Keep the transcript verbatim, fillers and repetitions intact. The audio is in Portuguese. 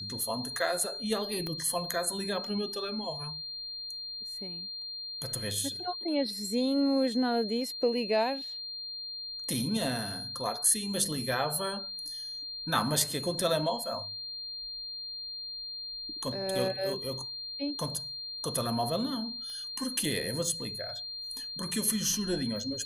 o telefone de casa e alguém do telefone de casa ligar para o meu telemóvel. Sim. Para tu Mas veres. tu não tinhas vizinhos, nada disso para ligar? Tinha, claro que sim, mas ligava. Não, mas que é com telemóvel? Com, eu, Ah, eu, eu- sim. com, te- com telemóvel não. Porquê? Eu vou-te explicar. Porque eu fiz juradinho aos meus